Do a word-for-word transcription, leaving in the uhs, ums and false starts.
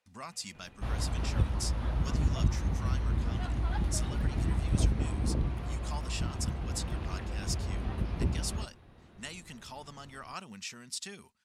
Brought to you by Progressive Insurance. Whether you love true crime or comedy, celebrity interviews or news, you call the shots on what's in your podcast queue. And guess what? Now you can call them on your auto insurance too